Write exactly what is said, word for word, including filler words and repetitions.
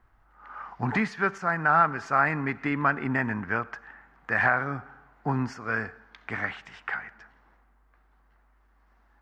Und dies wird sein Name sein, mit dem man ihn nennen wird, der Herr, unsere Gerechtigkeit.